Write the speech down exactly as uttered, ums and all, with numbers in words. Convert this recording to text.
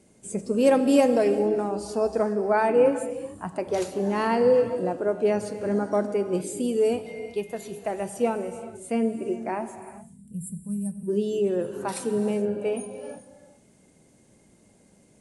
Se estuvieron viendo algunos otros lugares hasta que al final la propia Suprema Corte decide que estas instalaciones céntricas, que se puede acudir fácilmente,